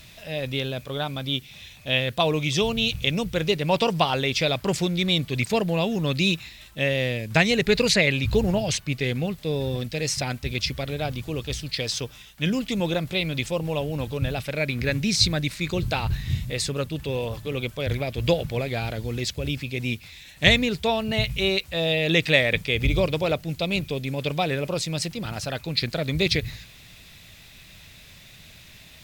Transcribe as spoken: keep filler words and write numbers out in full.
eh, del programma di eh, Paolo Ghisoni, e non perdete Motor Valley, cioè l'approfondimento di Formula uno di eh, Daniele Petroselli, con un ospite molto interessante che ci parlerà di quello che è successo nell'ultimo Gran Premio di Formula uno con la Ferrari in grandissima difficoltà, e soprattutto quello che poi è arrivato dopo la gara con le squalifiche di Hamilton e eh, Leclerc. Vi ricordo poi l'appuntamento di Motor Valley della prossima settimana sarà concentrato invece